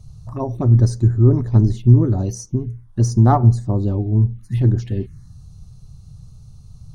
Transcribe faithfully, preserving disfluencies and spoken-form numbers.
Raucher wie das Gehirn kann sich nur leisten, wessen Nahrungsversorgung sichergestellt ist.